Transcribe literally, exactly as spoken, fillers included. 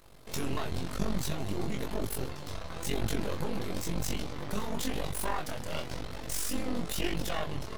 这漫溢铿锵有力的步子，见证着工龄兴起、高质量发展的新篇章。